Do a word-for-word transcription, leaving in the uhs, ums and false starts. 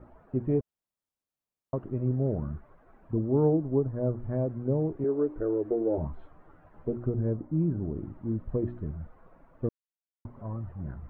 If it out any more, the world would have had no irreparable loss, but could have easily replaced him from on hand.